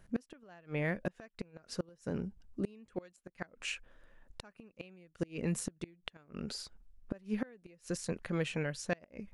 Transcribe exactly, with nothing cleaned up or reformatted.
Mister Vladimir, affecting not to listen, leaned towards the couch, talking amiably in subdued tones, but he heard the Assistant Commissioner say,